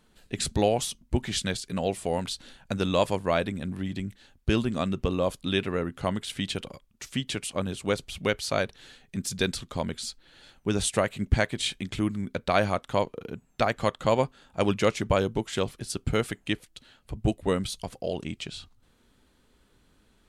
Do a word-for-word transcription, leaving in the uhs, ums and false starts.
explores bookishness in all forms and the love of writing and reading, building on the beloved literary comics featured featured on his web- website, Incidental Comics. With a striking package, including a die-hard co- uh, die-cut cover, I Will Judge You By Your Bookshelf is the perfect gift for bookworms of all ages.